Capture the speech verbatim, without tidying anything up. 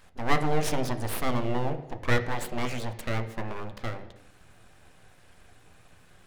The revolutions of the sun and moon, the purpose, measures of time for mankind.